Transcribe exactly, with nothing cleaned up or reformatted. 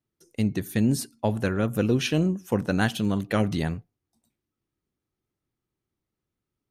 in defense of the revolution for the National Guardian.